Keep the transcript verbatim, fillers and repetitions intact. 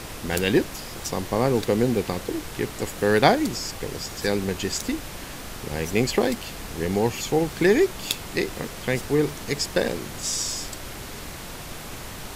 Manolith, ça ressemble pas mal aux communes de tantôt. Gift of Paradise, Celestial Majesty, Lightning Strike, Remorseful Cleric et un Tranquil Expense.